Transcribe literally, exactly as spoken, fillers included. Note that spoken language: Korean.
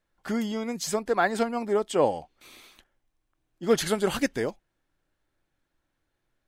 그 이유는 지선 때 많이 설명드렸죠. 이걸 직선제로 하겠대요?